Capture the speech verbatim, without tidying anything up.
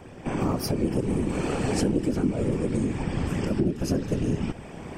आप सभी के लिए, सभी किसान भाइयों के लिए, अपनी फसल के लिए